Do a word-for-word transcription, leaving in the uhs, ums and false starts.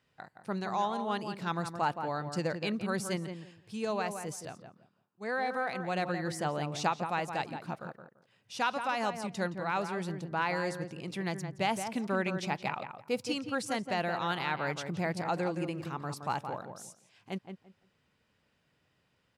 From their all-in-one e-commerce platform to their in-person P O S system. Wherever and whatever you're selling, Shopify's got you covered. Shopify helps you turn browsers into buyers with the internet's best converting checkout, fifteen percent better on average compared to other leading commerce platforms. And